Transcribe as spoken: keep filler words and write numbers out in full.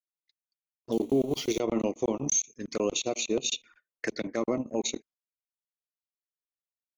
Algú bussejava en el fons, entre les xarxes que tancaven el sector.